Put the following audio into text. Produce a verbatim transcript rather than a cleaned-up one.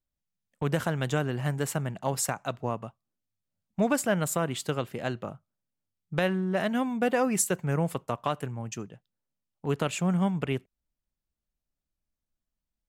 ودخل مجال الهندسة من أوسع أبوابه، مو بس لأنه صار يشتغل في قلبه، بل لأنهم بدأوا يستثمرون في الطاقات الموجودة ويطرشونهم بريط.